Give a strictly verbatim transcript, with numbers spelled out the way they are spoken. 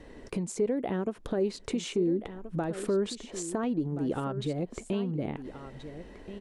considered out of place to shoot by first sighting the object aimed at.